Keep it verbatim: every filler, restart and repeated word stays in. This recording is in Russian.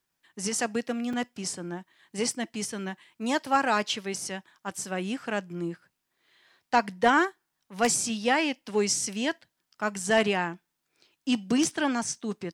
Здесь об этом не написано. Здесь написано: не отворачивайся от своих родных. Тогда воссияет твой свет, как заря, и быстро наступит